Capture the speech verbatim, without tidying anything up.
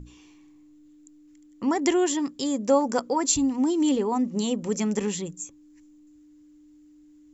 Мы дружим и долго очень мы миллион дней будем дружить.